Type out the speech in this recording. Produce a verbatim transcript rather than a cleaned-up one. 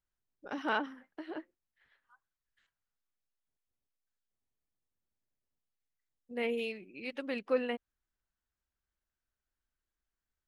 हाँ। नहीं, ये तो बिल्कुल नहीं।